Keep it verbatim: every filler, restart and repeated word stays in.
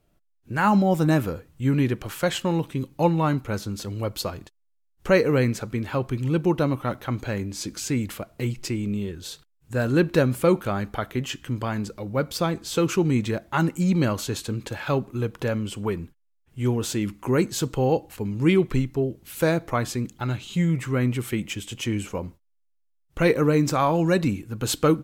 Now more than ever, you need a professional-looking online presence and website. Prater Ains have been helping Liberal Democrat campaigns succeed for eighteen years. Their Lib Dem Foci package combines a website, social media and email system to help Lib Dems win. You'll receive great support from real people, fair pricing and a huge range of features to choose from. Prater Ains are already the bespoke